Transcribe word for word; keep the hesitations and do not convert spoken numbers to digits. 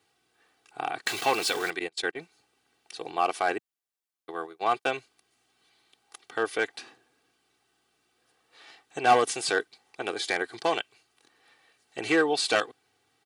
uh, components that we're going to be inserting. So we'll modify these where we want them. Perfect. And now let's insert another standard component. And here we'll start with